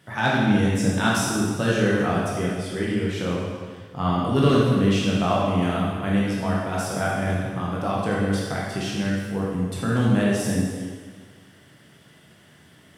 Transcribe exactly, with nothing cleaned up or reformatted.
for having me. It's an absolute pleasure uh, to be on this radio show. Um, a little information about me. Uh, my name is Mark Basler-Atman. I'm a doctor and nurse practitioner for internal medicine